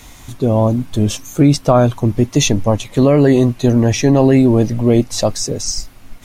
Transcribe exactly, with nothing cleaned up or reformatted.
He moved on to freestyle competition, particularly internationally, with great success.